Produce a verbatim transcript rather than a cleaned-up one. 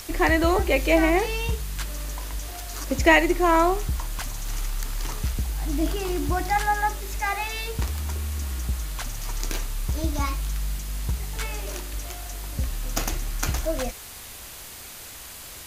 दिखाने दो क्या क्या है। पिचकारी दिखाओ। देखिए बोतल वाला पिचकारी। हो गया।